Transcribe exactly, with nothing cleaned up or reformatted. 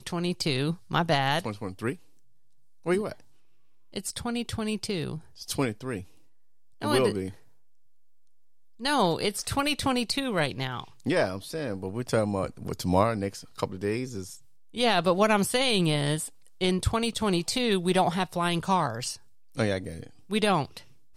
twenty-two. My bad. twenty twenty-three? Where you at? It's twenty twenty-two. It's twenty-three. It no, will it, be. No, it's twenty twenty-two right now. Yeah, I'm saying, but we're talking about what tomorrow, next couple of days is. Yeah, but what I'm saying is, in twenty twenty-two, we don't have flying cars. Oh, yeah, I get it. We don't.